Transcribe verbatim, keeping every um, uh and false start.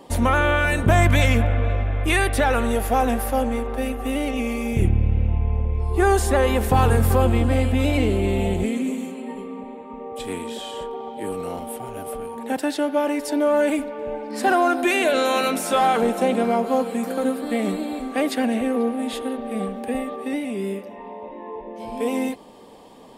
It's mine, baby. You tell them you're falling for me, baby. You say you're falling for me, maybe. Jeez, you know I'm falling for you. Can I touch your body tonight? Said I wanna be alone, I'm sorry. Thinking about what we could've been. Ain't trying to hear what we should've been, baby. Baby.